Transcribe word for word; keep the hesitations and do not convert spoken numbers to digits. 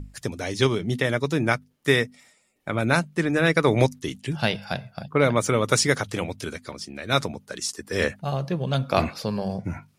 くても大丈夫みたいなことになって、まあなってるんじゃないかと思っている。はいはいはい。これはまあそれは私が勝手に思ってるだけかもしれないなと思ったりしてて。ああ、でもなんか、その、うん、